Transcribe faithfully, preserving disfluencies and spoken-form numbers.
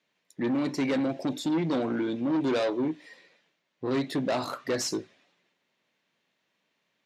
Le nom est également contenu dans le nom de la rue Reuterbachgasse.